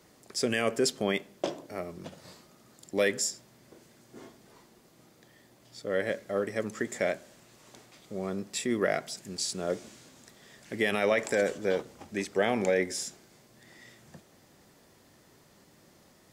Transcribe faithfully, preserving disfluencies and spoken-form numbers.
So now at this point, um, legs, so I, ha I already have them pre-cut, one, two wraps and snug. Again, I like the, the these brown legs